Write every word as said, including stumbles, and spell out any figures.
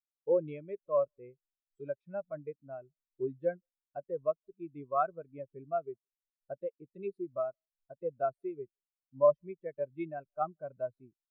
ਉਹ ਨਿਯਮਿਤ ਤੌਰ 'ਤੇ ਸੁਲਕਸ਼ਨਾ ਪੰਡਿਤ ਨਾਲ 'ਉਲਝਣ' ਅਤੇ 'ਵਕਤ ਕੀ ਦੀਵਾਰ' ਵਰਗੀਆਂ ਫਿਲਮਾਂ ਵਿੱਚ ਅਤੇ 'ਇਤਨੀ ਸੀ ਬਾਤ' ਅਤੇ 'ਦਾਸੀ' ਵਿੱਚ ਮੌਸ਼ਮੀ ਚਟਰਜੀ ਨਾਲ ਕੰਮ ਕਰਦਾ ਸੀ।